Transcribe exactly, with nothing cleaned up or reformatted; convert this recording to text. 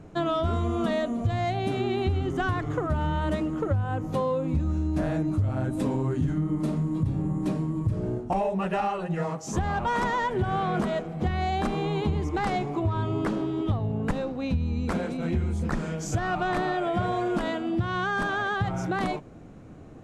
In lonely days I cried and cried for you. And cried for you. Oh, my darling, you're seven lonely days make one lonely week. There's no use in seven lonely nights make